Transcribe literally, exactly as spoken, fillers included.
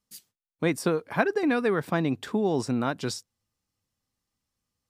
Wait, so how did they know they were finding tools and not just